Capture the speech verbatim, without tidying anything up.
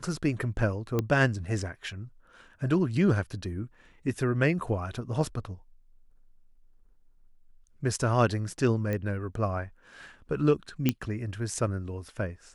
has been compelled to abandon his action, and all you have to do is to remain quiet at the hospital." Mister Harding still made no reply, but looked meekly into his son-in-law's face.